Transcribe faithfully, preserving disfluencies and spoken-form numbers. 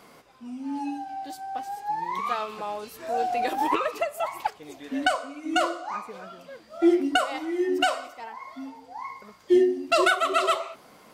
Hmm. Terus pas kita mau sepuluh tiga puluh dan selesai. Masih masih. Eh, sekarang sekarang.